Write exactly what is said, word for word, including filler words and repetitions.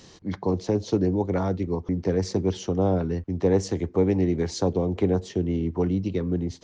il consenso democratico, l'interesse personale, l'interesse che poi viene riversato anche in azioni politiche e amministrative